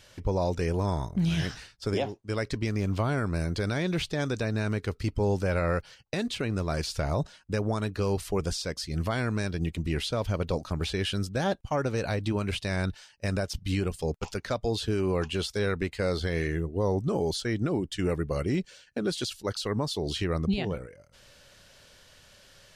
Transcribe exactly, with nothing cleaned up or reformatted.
people all day long, yeah. right? So they yeah. they like to be in the environment. And I understand the dynamic of people that are entering the lifestyle that want to go for the sexy environment, and you can be yourself, have adult conversations. That part of it I do understand, and that's beautiful. But the couples who are just there because, hey, well, no, say no to everybody, and let's just flex our muscles here on the yeah. pool area.